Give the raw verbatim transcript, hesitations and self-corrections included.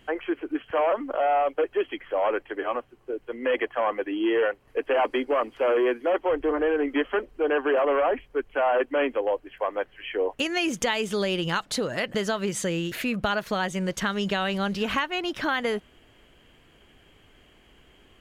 anxious at this time, uh, but just excited, to be honest. It's a, it's a mega time of the year, and it's our big one. So yeah, there's no point doing anything different than every other race, but uh, it means a lot, this one, that's for sure. In these days leading up to it, there's obviously a few butterflies in the tummy going on. Do you have any kind of